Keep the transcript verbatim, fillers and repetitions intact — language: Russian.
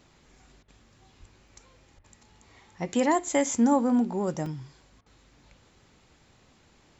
операция с новым годом